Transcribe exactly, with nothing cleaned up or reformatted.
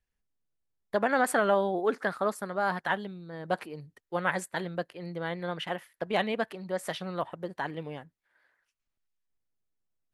طب انا مثلا لو قلت انا خلاص انا بقى هتعلم باك اند، وانا عايز اتعلم باك اند مع ان انا مش عارف طب يعني ايه باك اند، بس عشان أنا لو حبيت اتعلمه يعني.